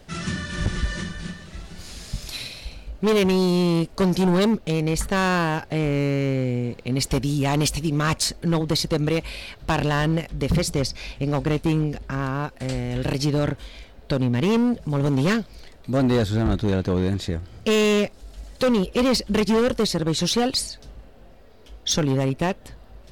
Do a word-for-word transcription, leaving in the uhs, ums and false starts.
Miren, i continuem en, esta, eh, en este dia, en este dimarts nou de setembre, parlant de festes. En concret tinc a, eh, el regidor Toni Marín. Molt bon dia. Bon dia, Susana, a tu i a la teva audiència. Eh, Toni, eres regidor de Serveis Socials, Solidaritat